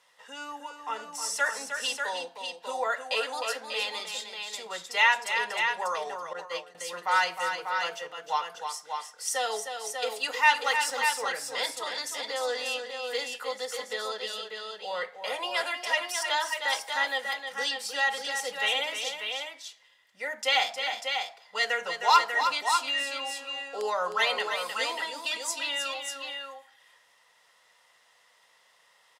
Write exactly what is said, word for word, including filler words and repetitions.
who on certain people who are able to manage to adapt in a world where they can survive in with a bunch of walkers. So if you have like some sort of mental disability, physical disability, or any other type of stuff that kind of leaves you at a disadvantage, you're dead. Whether the walker gets you or a random human gets you,